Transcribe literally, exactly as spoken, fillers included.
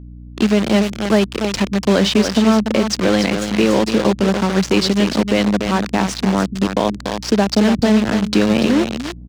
even if like technical issues come up, it's really nice to be able to open the conversation and open the podcast to more people. So that's what I'm planning on doing.